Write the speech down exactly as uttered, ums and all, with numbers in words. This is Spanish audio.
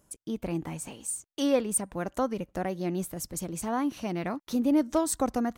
y treinta y seis. Y Elisa Puerto, directora y guionista especializada en género, quien tiene dos cortometrajes